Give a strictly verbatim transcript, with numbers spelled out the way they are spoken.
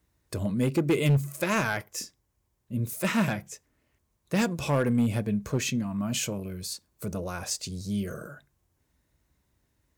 Don't make a bit. In fact, in fact, that part of me had been pushing on my shoulders for the last year.